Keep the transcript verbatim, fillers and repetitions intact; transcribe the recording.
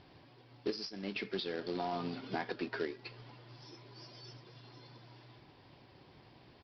This is a nature preserve along Maccabee Creek.